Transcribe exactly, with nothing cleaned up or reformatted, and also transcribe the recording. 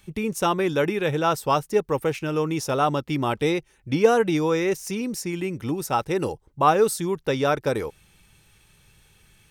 Covid nineteen સામે લડી રહેલા સ્વાસ્થ્ય પ્રોફેશનલોની સલામતી માટે ડીઆરડીઓએ સીમ સીલિંગ ગ્લુ સાથેનો બાયો સ્યુટ તૈયાર કર્યો